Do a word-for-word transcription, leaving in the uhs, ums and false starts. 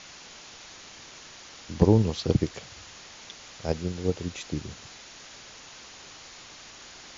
бруно сафик один два три четыре